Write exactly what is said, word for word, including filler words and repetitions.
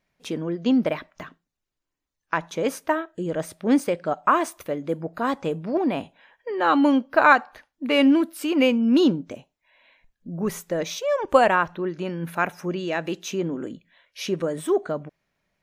vecinul din dreapta. Acesta îi răspunse că astfel de bucate bune n-a mâncat de nu ține în minte. Gustă și împăratul din farfuria vecinului și văzu că